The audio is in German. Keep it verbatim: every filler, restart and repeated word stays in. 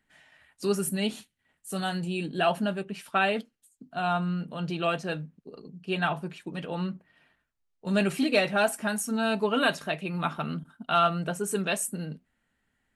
So ist es nicht, sondern die laufen da wirklich frei ähm, und die Leute gehen da auch wirklich gut mit um. Und wenn du viel Geld hast, kannst du eine Gorilla-Tracking machen. Ähm, das ist im Westen